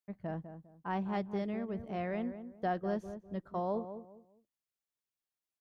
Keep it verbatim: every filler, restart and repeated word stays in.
I had dinner with Aaron, Douglas, Nicole,